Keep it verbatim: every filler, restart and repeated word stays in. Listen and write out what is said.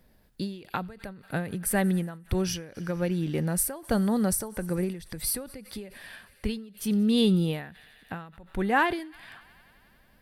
И об этом экзамене нам тоже говорили на селта, но на селта говорили, что все-таки Тринити менее популярен,